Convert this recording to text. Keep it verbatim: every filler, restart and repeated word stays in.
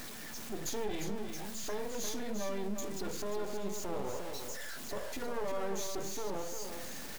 The dream, famously named the Furby Four, popularised the fourth